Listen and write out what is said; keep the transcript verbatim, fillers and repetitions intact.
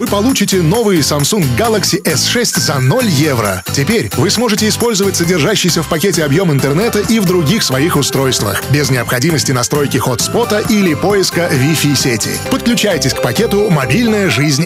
вы получите новый Samsung Galaxy эс шесть за ноль евро. Теперь вы сможете использовать содержащийся в пакете объем интернета и в других своих устройствах, без необходимости настройки хотспота или поиска Wi-Fi сети. Подключайтесь к пакету «Мобильная жизнь».